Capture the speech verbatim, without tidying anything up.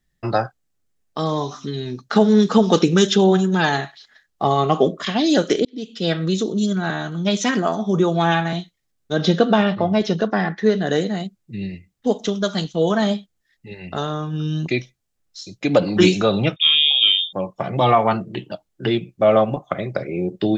Không ta? Ờ, ừm, không không có tính metro nhưng mà ờ, nó cũng khá nhiều tiện ích đi kèm, ví dụ như là ngay sát nó có hồ điều hòa này, gần trường cấp ba Ừ. có ngay trường cấp ba Hàn Thuyên ở đấy này, Ừ. thuộc trung tâm thành phố này. Ừ. Ờm, cái cái bệnh viện đi gần nhất khoảng bao lâu anh đi, đi bao lâu mất khoảng, tại tôi